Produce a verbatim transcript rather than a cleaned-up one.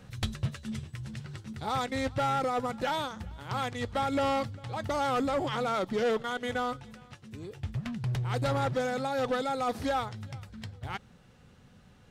àní bá Ramadan àní bá lọ lágbára ọlọ́run alábí ohun amínà ajá máa bẹ̀rẹ̀ láyọ̀ pẹ̀lú àlàáfíà.